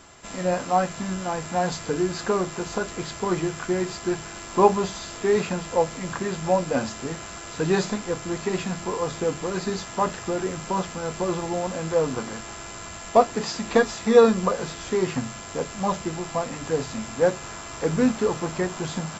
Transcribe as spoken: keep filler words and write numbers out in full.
In a nineteen ninety-nine study discovered that such exposure creates the robust striations of increased bone density, suggesting applications for osteoporosis, particularly in postmenopausal women and the elderly. But it's the cat's healing by association that most people find interesting, that ability of a cat to simply